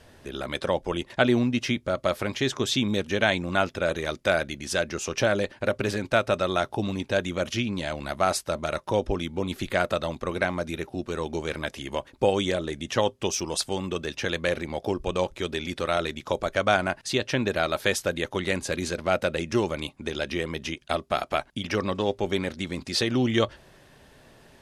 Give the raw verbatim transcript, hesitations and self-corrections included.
della metropoli. Alle undici Papa Francesco si immergerà in un'altra realtà di disagio sociale rappresentata dalla comunità di Varginha, una vasta baraccopoli bonificata da un programma di recupero governativo. Poi alle diciotto, sullo sfondo del celeberrimo colpo d'occhio del litorale di Copacabana, si accenderà la festa di accoglienza riservata dai giovani della G M G al Papa. Il giorno dopo, venerdì ventisei luglio,